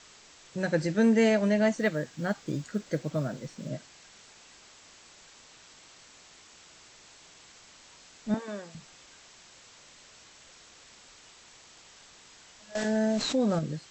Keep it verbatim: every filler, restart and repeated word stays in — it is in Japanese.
なんか自分でお願いすればなっていくってことなんですね。うん。えー、そうなんです